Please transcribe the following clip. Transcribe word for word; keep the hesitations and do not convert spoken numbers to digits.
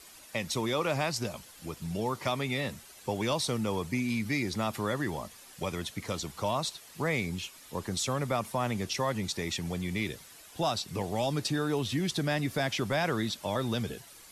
And Toyota has them, with more coming in. But we also know a B E V is not for everyone, whether it's because of cost, range, or concern about finding a charging station when you need it. Plus, the raw materials used to manufacture batteries are limited.